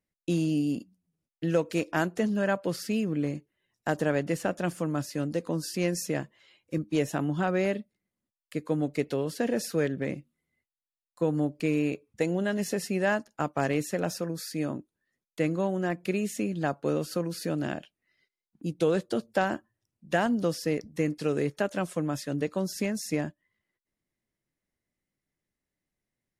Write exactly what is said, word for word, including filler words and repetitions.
Y lo que antes no era posible, a través de esa transformación de conciencia, empezamos a ver que como que todo se resuelve, como que tengo una necesidad, aparece la solución. Tengo una crisis, la puedo solucionar. Y todo esto está dándose dentro de esta transformación de conciencia